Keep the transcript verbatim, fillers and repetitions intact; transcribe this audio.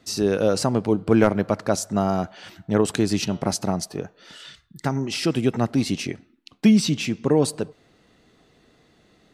самый популярный подкаст на русскоязычном пространстве. Там счет идет на тысячи. Тысячи просто